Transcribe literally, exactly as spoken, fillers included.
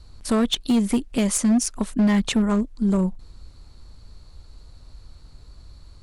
Such is the essence of natural law.